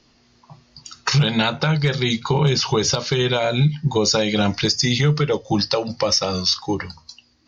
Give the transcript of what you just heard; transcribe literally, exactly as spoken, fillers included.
Renata Guerrico es jueza federal, goza de gran prestigio pero oculta un pasado oscuro.